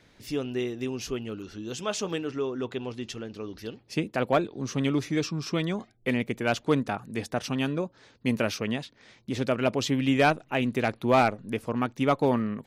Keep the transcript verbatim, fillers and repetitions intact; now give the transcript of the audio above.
De, de un sueño lúcido. ¿Es más o menos lo, lo que hemos dicho en la introducción? Sí, tal cual. Un sueño lúcido es un sueño en el que te das cuenta de estar soñando mientras sueñas. Y eso te abre la posibilidad a interactuar de forma activa con,